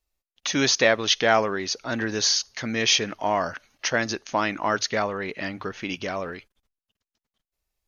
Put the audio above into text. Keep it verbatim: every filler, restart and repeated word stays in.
two established galleries under this commission are Transit Fine Arts Gallery and Graffiti Gallery.